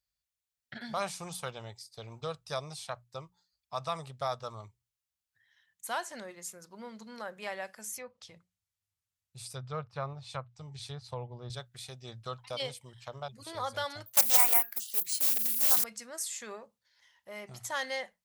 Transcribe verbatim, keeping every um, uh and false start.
Ben şunu söylemek istiyorum. Dört yanlış yaptım. Adam gibi adamım. Zaten öylesiniz. Bunun bununla bir alakası yok ki. İşte dört yanlış yaptım bir şeyi sorgulayacak bir şey değil. Dört Hani yanlış mükemmel bir bunun şey zaten. adamlıkla bir alakası yok. Şimdi bizim amacımız şu. e, Hı. Bir tane